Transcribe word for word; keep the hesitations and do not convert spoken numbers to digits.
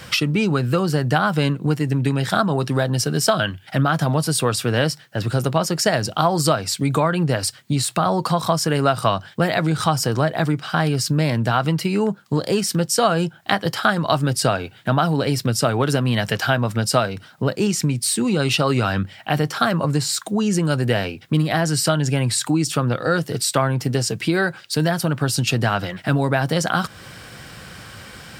should be with those that daven with the Dimdumei Chama, with the redness of the sun. And Matam, what's the source for this? That's because the pasuk says, Al Zais, regarding this, Yispal Kal Chasadei Lecha, let every chased, let every pious man daven to you, L'eis Mitzai, at the time of Mitzai. Now, Mahu L'eis Mitzai, what does that mean at the time of Mitzai? L'eis Mitzuyai Shel Yaim, at the time of the squeezing of the day. Meaning, as the sun is getting squeezed from the earth, it's starting to disappear, so that's when a person should daven. And more about this,